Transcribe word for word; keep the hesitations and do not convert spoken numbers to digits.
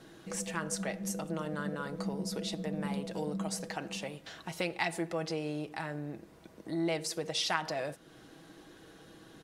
Transcripts of nine nine nine calls which have been made all across the country. I think everybody um, lives with a shadow of